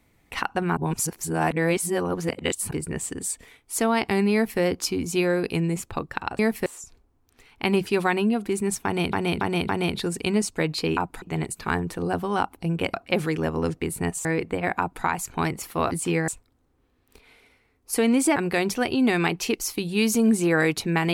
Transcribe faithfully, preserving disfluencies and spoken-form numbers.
cut them up on subsidiaries as well as its businesses. So I only refer to Xero in this podcast. And if you're running your business finan- finan- finan- financials in a spreadsheet, then it's time to level up and get every level of business. So there are price points for Xero. So in this, I'm going to let you know my tips for using Xero to manage